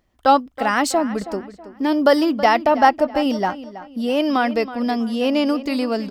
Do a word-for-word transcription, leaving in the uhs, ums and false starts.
Laptop crash ಆಗ್ಬಿಡ್ತು. ನನ್ ಬಲ್ಲಿ ಡಾಟಾ ಬ್ಯಾಕಪ್ಪೇ ಇಲ್ಲ. ಏನ್ ಮಾಡ್ಬೇಕು ನಂಗ್ ಏನೇನೂ ತಿಳಿವಲ್ದು.